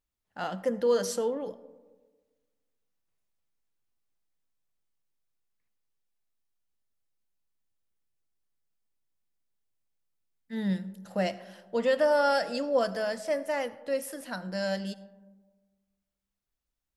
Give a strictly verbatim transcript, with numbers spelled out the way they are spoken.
呃更多的收入。嗯，会，我觉得以我的现在对市场的理